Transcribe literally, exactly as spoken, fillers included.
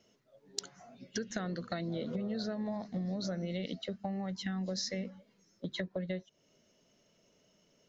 dutandukanye jya unyuzamo umuzanire icyo kunywa cyangwa se icyo kurya cyoroheje